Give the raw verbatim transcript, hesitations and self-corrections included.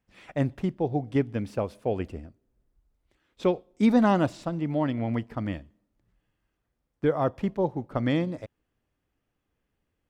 and people who give themselves fully to Him. So even on a Sunday morning when we come in, there are people who come in